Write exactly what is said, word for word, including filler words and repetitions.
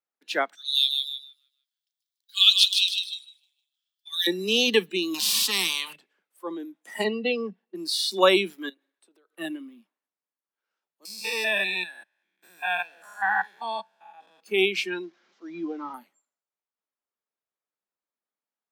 chapter eleven. God's people are in need of being saved from impending enslavement to their enemy. Application for you and I.